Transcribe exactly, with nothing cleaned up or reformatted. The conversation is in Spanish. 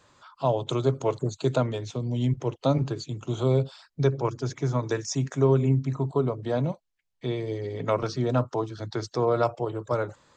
a otros deportes que también son muy importantes, incluso de- deportes que son del ciclo olímpico colombiano, eh, no reciben apoyos, entonces todo el apoyo para el